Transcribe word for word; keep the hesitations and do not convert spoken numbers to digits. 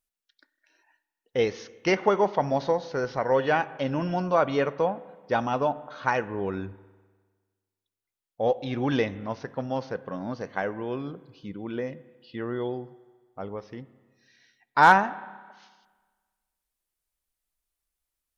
Es, ¿qué juego famoso se desarrolla en un mundo abierto llamado Hyrule? O Hyrule, no sé cómo se pronuncia, Hyrule, Hyrule, Hyrule, algo así. A,